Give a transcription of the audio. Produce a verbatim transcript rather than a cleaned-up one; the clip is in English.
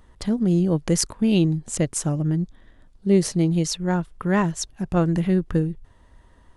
"Tell me of this queen," said Solomon, loosening his rough grasp upon the hoopoe.